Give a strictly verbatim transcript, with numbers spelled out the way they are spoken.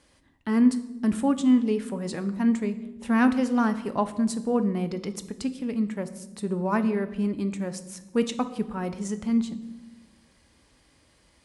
And, unfortunately for his own country, throughout his life he often subordinated its particular interests to the wider European interests which occupied his attention.